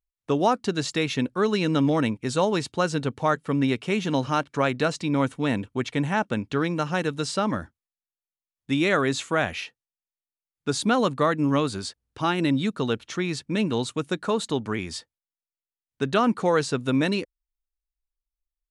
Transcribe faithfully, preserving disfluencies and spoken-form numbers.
The walk to the station early in the morning is always pleasant apart from the occasional hot, dry, dusty north wind which can happen during the height of the summer. The air is fresh. The smell of garden roses, pine and eucalypt trees mingles with the coastal breeze. The dawn chorus of the many